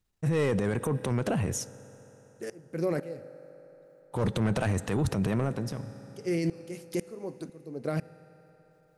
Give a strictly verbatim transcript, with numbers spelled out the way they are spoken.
de, de ver cortometrajes. Eh, perdona, ¿qué? Cortometrajes, ¿te gustan? ¿Te llaman la atención? Eh, ¿qué, qué es cortometraje?